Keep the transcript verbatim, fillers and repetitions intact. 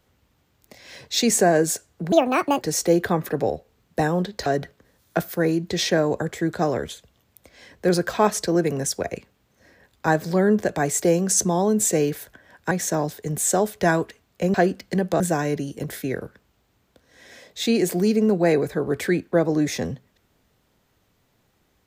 She says, "We are not meant to stay comfortable, bound to, afraid to show our true colors. There's a cost to living this way. I've learned that by staying small and safe, I myself in self-doubt, anxiety, and anxiety and fear." She is leading the way with her retreat revolution.